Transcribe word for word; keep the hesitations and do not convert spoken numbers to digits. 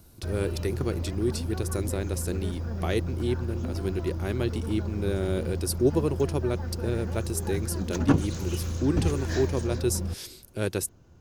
Äh, ich denke, bei Ingenuity wird das dann sein, dass dann die beiden Ebenen, also wenn du dir einmal die Ebene äh, des oberen Rotorblattes äh, denkst und dann die Ebene des unteren Rotorblattes, äh, dass